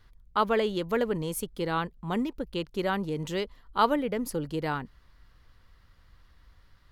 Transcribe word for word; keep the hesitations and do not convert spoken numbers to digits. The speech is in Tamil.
அவளை எவ்வளவு நேசிக்கிறான், மன்னிப்புக் கேட்கிறான் என்று அவளிடம் சொல்கிறான்.